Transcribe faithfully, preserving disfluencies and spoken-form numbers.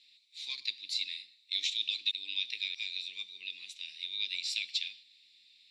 Foarte puține. Eu știu doar de un O A T care a rezolvat problema asta. E vorba de Isaccea.